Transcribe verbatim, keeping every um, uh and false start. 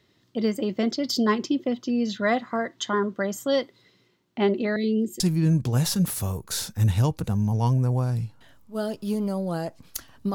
It is a vintage nineteen fifties red heart charm bracelet and earrings. Have you been blessing folks and helping them along the way? Well, you know what?